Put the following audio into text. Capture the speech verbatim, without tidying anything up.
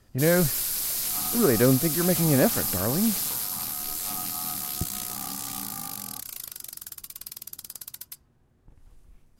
You know, I really don't think you're making an effort, darling.